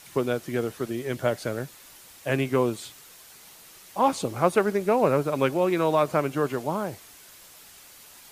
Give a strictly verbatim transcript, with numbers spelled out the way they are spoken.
putting that together for the Impact Center. And he goes, awesome. How's everything going? I was, I'm like, well, you know, a lot of time in Georgia. Why?